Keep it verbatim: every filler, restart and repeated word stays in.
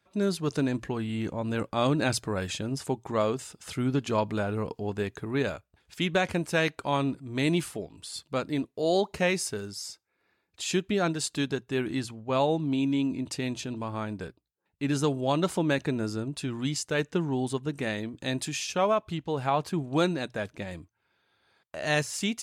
Partners with an employee on their own aspirations for growth through the job ladder or their career. Feedback can take on many forms, but in all cases, it should be understood that there is well-meaning intention behind it. It is a wonderful mechanism to restate the rules of the game and to show our people how to win at that game. As C